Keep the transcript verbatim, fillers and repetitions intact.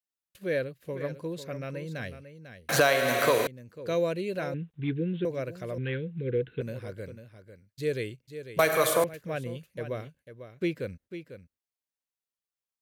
Software प्रग्रामखौ सान्नानै नाय जाय नोंखौ गावारि रां बिबुं जगार खालामनायाव मदद होनो हागोन, जेरै माइक्र'सफ्ट मानि एबा क्विकन।